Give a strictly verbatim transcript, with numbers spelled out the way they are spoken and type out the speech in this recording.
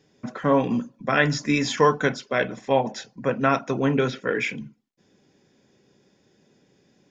Chrome binds these shortcuts by default, but not the Windows version.